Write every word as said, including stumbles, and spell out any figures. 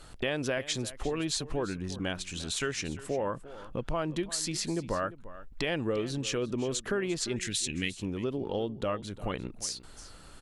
Dan's actions poorly supported his master's assertion, for, upon Duke's ceasing to bark, Dan rose and showed the most courteous interest in making the little old dog's acquaintance.